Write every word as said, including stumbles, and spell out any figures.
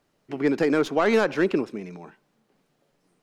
People begin to take notice. Why are you not drinking with me anymore?